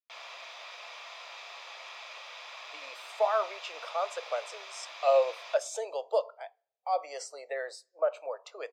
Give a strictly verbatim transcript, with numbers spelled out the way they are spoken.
the far-reaching consequences of a single book. Obviously, there's much more to it